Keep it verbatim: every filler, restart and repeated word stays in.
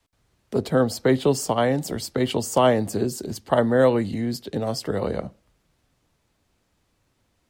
The term spatial science or spatial sciences is primarily used in Australia.